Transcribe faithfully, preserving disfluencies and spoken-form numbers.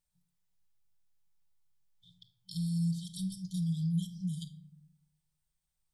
فكمان كانوا عاملين